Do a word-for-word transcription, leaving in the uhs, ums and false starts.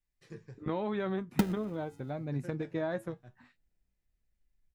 No, obviamente no, Nueva Zelanda, ni sé dónde queda eso.